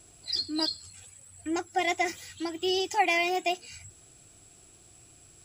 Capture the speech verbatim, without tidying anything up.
मग मग परत मग ती थोड्या वेळ येते.